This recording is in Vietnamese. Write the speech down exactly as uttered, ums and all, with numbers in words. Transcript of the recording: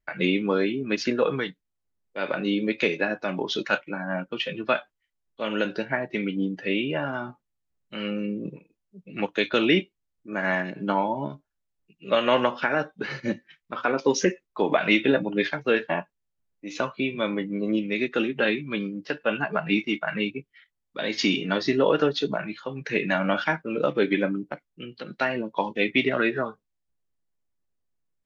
bạn ấy mới mới xin lỗi mình và bạn ấy mới kể ra toàn bộ sự thật là câu chuyện như vậy. Còn lần thứ hai thì mình nhìn thấy à, ừm, một cái clip mà nó nó nó nó khá là nó khá là toxic của bạn ấy với lại một người khác giới khác. Thì sau khi mà mình nhìn thấy cái clip đấy, mình chất vấn lại bạn ấy thì bạn ấy bạn ấy chỉ nói xin lỗi thôi, chứ bạn ấy không thể nào nói khác được nữa, bởi vì là mình bắt tận tay là có cái video đấy rồi.